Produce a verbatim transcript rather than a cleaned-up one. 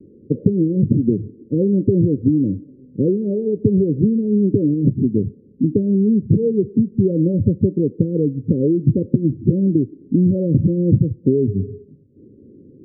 tem ácido, aí não tem resina. Aí uma hora tem resina e não tem ácido. Então, não sei o que, que a nossa secretária de saúde está pensando em relação a essas coisas.